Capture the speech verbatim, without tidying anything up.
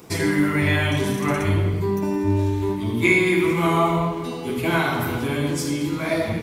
Around his brain and gave him all the confidence he lacked.